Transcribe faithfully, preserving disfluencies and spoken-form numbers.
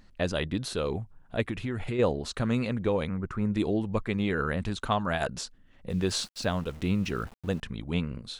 As I did so, I could hear hails coming and going between the old buccaneer and his comrades, and this sound of danger lent me wings.